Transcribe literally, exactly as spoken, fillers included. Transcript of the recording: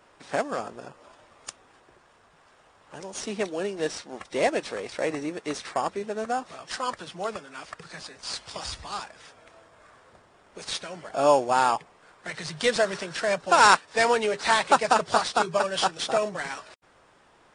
Ephemeron, though. I don't see him winning this damage race, right? Is, even, is Tromp even enough? Well, Tromp is more than enough because it's plus five with Stonebreath. Oh, wow. Right, because it gives everything trampled. Ah. Then when you attack, it gets the plus two bonus from the Stonebrow.